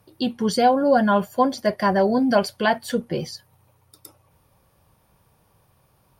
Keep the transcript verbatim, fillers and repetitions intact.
i poseu-lo en el fons de cada un dels plats sopers.